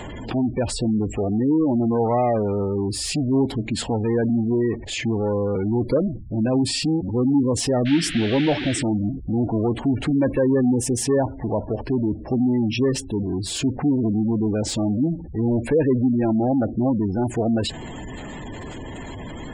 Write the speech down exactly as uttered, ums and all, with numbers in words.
trente personnes de formées. On en aura euh, six autres qui seront réalisés sur euh, l'automne. On a aussi remis en service nos remorques incendie. Donc on retrouve tout le matériel nécessaire pour apporter les premiers gestes de secours au niveau des incendies et on fait régulièrement maintenant des informations.